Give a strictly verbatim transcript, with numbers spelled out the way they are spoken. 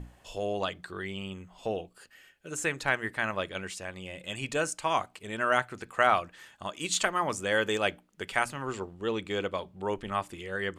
whole like green Hulk. At the same time, you're kind of like understanding it. And he does talk and interact with the crowd. Uh, each time I was there, they like the cast members were really good about roping off the area